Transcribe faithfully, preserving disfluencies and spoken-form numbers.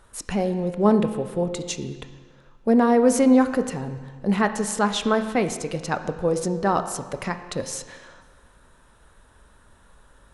paying with wonderful fortitude. When I was in Yucatan and had to slash my face to get out the poisoned darts of the cactus,